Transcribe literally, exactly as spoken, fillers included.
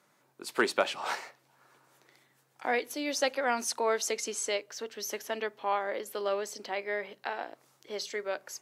it's pretty special. All right, so your second round score of sixty-six, which was six under par, is the lowest in Tiger uh, history books.